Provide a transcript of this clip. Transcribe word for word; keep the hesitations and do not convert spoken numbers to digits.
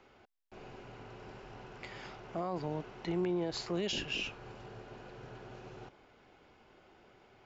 алло ты меня слышишь